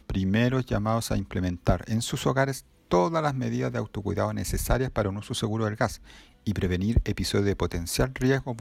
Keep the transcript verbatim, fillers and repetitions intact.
Primeros llamados a implementar en sus hogares todas las medidas de autocuidado necesarias para un uso seguro del gas y prevenir episodios de potencial riesgo